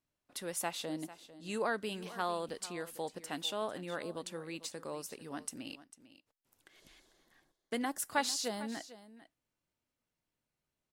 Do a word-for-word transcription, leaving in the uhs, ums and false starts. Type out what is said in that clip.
to a session, you are being held to your full potential and you are able to reach the goals that you want to meet. The next question